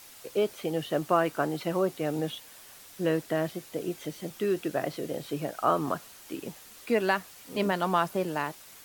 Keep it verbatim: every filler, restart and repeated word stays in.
etsinyt sen paikan, niin se hoitaja myös löytää sitten itse sen tyytyväisyyden siihen ammattiin. Kyllä, nimenomaan sillä, että